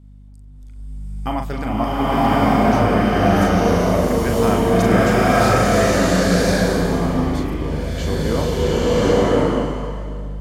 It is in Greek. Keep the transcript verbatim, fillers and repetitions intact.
Άμα θέλετε να μάθετε δεν θα εστιάσουμε σε επεισόδιο.